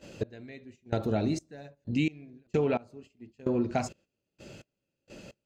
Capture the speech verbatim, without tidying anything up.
de mediu și naturaliste din liceul Azur și liceul Casa